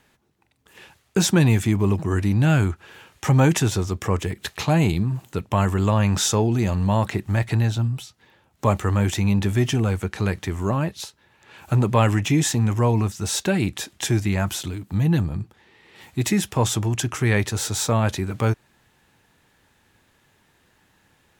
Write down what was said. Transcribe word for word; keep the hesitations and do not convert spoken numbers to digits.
As many of you will already know, promoters of the project claim that by relying solely on market mechanisms, by promoting individual over collective rights, and that by reducing the role of the state to the absolute minimum, it is possible to create a society that both